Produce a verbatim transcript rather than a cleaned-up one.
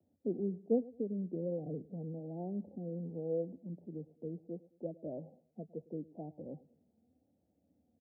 It was just getting daylight when the long train rolled into the spacious depot at the state capitol.